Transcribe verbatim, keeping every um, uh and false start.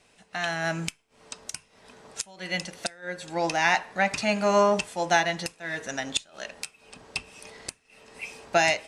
um, fold it into thirds, roll that rectangle, fold that into thirds, and then chill it. But